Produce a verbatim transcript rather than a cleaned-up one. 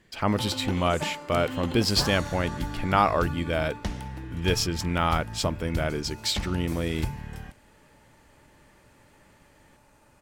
How much is too much? But from a business standpoint, you cannot argue that this is not something that is extremely